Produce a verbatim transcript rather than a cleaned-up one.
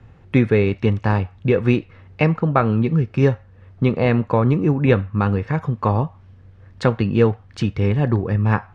Tuy về tiền tài, địa vị, em không bằng những người kia, nhưng em có những ưu điểm mà người khác không có. Trong tình yêu chỉ thế là đủ em ạ.